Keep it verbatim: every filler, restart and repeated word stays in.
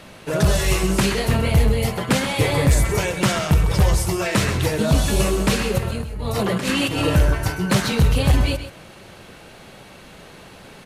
See the man with the plan. Spread love across the land. Get up. You can be what you wanna be, but you can't be